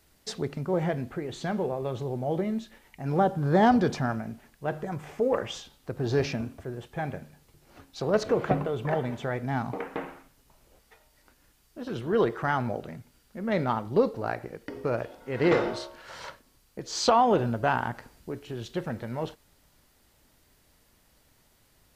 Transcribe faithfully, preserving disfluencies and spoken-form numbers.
We can go ahead and pre-assemble all those little moldings and let them determine, let them force the position for this pendant. So let's go cut those moldings right now. This is really crown molding. It may not look like it, but it is. It's solid in the back, which is different than most.